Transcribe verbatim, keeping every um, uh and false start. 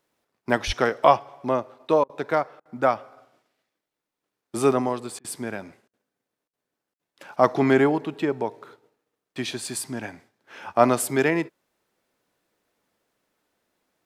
Някой ще каже, а, ма, то така, да. За да можеш да си смирен. Ако мерилото ти е Бог, ти ще си смирен. А на смирените